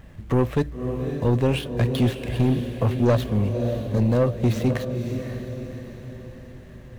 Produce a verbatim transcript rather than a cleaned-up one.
prophet, others accused him of blasphemy, and now he seeks